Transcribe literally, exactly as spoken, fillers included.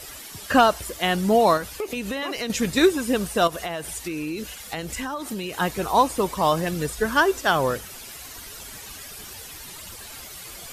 cups, and more. He then introduces himself as Steve and tells me I can also call him Mister Hightower.